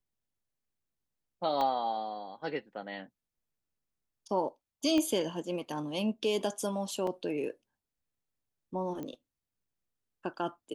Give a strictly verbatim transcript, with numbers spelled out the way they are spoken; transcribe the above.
ああ、ハゲてたね。そう。人生で初めてあの円形脱毛症というものにかかって